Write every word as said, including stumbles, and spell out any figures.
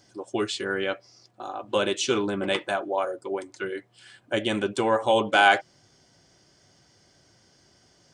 the horse area, uh, but it should eliminate that water going through. Again, the door hold back